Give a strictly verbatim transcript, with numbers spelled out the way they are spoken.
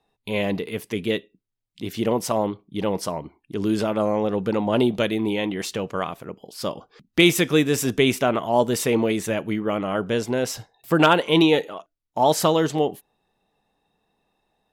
And if they get, if you don't sell them, you don't sell them. You lose out on a little bit of money, but in the end, you're still profitable. So basically, this is based on all the same ways that we run our business. For not any, all sellers won't